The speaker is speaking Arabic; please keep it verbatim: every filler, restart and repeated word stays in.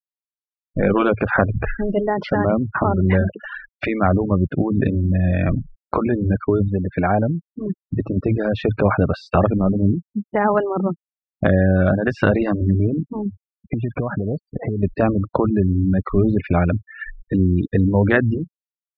رولا كيف حالك؟ الحمد لله تمام الحمد لله. في معلومة بتقول إن كل الميكرويفز اللي في العالم بتنتجها شركة واحدة بس، تعرفي المعلومة دي؟ ده أول مرة. آه أنا لسه قاريها من يومين، في شركة واحدة بس هي اللي بتعمل كل الميكرويفز في العالم. الموجات دي